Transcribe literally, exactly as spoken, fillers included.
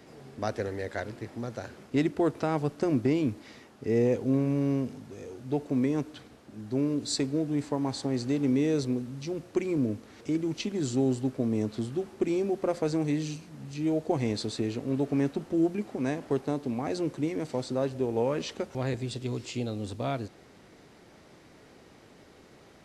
Bater na minha cara, eu tenho que matar. Ele portava também é, um documento, de um, segundo informações dele mesmo, de um primo. Ele utilizou os documentos do primo para fazer um registro de ocorrência, ou seja, um documento público, né? Portanto, mais um crime, a falsidade ideológica. Uma revista de rotina nos bares.